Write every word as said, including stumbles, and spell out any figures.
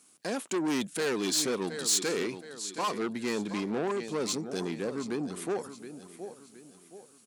After we'd fairly settled to stay, Father began to be more pleasant than he'd ever been before.